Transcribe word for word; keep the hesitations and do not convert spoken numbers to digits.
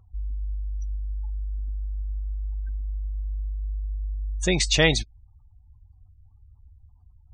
Things change